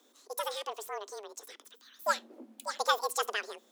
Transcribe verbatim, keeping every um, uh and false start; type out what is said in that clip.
It doesn't happen for Sloan or Cameron, it just happens for Ferris. Yeah, yeah. Because it's just about him.